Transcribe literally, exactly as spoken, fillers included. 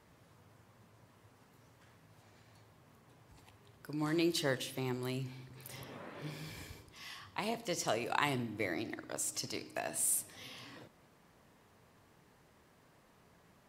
Good morning, church family. I have to tell you, I am very nervous to do this.